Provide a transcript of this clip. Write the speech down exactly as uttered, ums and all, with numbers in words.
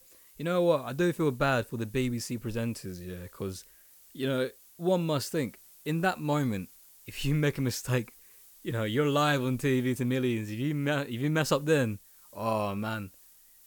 You know what? I do feel bad for the B B C presenters, yeah, because, you know, one must think, in that moment, if you make a mistake, you know, you're live on T V to millions. If you me- if you mess up then, oh man,